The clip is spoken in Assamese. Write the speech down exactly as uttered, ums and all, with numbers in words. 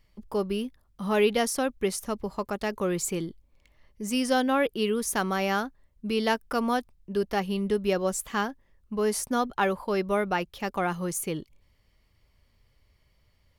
কবি হৰিদাসৰ পৃষ্ঠপোষকতা কৰিছিল, যিজনৰ ইৰুসামায়া বিলাক্কমত দুটা হিন্দু ব্যৱস্থা বৈষ্ণৱ আৰু শৈৱৰ ব্যাখ্যা কৰা হৈছিল।